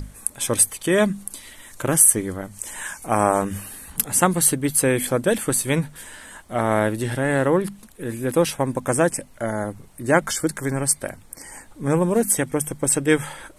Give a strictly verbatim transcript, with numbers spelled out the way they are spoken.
шорстке, красиве. А, сам по собі цей Філадельфус, він а, відіграє роль для того, щоб вам показати, а, як швидко він росте. В минулому році я просто посадив